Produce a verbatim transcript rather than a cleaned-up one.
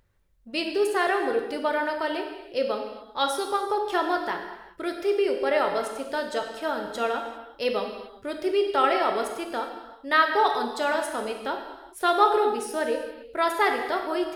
ବିନ୍ଦୁସାର ମୃତ୍ୟୁବରଣ କଲେ ଏବଂ ଅଶୋକଙ୍କ କ୍ଷମତା ପୃଥିବୀ ଉପରେ ଅବସ୍ଥିତ ଯକ୍ଷ ଅଞ୍ଚଳ ଏବଂ ପୃଥିବୀ ତଳେ ଅବସ୍ଥିତ ନାଗ ଅଞ୍ଚଳ ସମେତ ସମଗ୍ର ବିଶ୍ୱରେ ପ୍ରସାରିତ ହୋଇଥିଲା ।